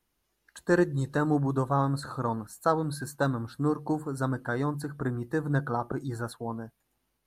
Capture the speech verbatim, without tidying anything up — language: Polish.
Cztery dni temu budowałem schron z całym systemem sznurków zamykających prymitywne klapy i zasłony.